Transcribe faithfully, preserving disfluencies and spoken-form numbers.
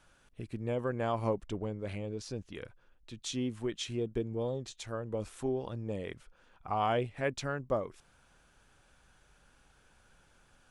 He could never now hope to win the hand of Cynthia, to achieve which he had been willing to turn both fool and knave. I had turned both.